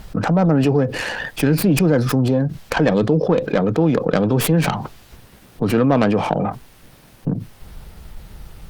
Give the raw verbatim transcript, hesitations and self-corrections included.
他慢慢的就会觉得自己就在这中间，他两个都会，两个都有，两个都欣赏，我觉得慢慢就好了。嗯，